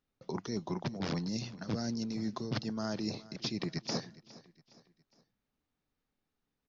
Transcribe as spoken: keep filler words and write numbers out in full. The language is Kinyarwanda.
urwego rw'umuvunyi na banki n'ibigo by'imari iciriritse